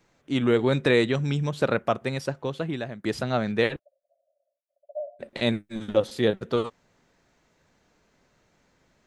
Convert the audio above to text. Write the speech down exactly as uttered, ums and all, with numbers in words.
y luego entre ellos mismos se reparten esas cosas y las empiezan a vender en los ciertos